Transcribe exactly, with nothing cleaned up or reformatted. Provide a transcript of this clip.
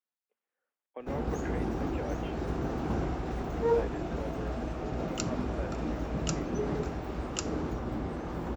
Honor portrays a judge who presided over a court of